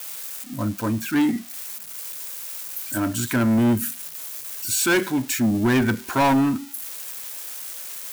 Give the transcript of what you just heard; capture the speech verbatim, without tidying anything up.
one point three, and I'm just going to move the circle to where the prong